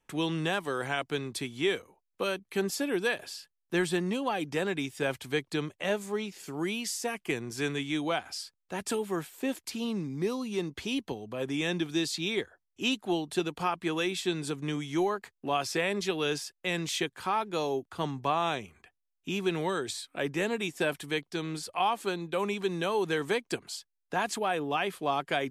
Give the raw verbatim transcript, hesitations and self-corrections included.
will never happen to you. But consider this. There's a new identity theft victim every three seconds in the U S That's over fifteen million people by the end of this year, equal to the populations of New York, Los Angeles, and Chicago combined. Even worse, identity theft victims often don't even know they're victims. That's why LifeLock I